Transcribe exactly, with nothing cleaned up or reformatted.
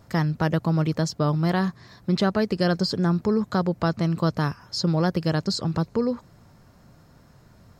kenaikan pada komoditas bawang merah mencapai tiga ratus enam puluh kabupaten kota, semula tiga ratus empat puluh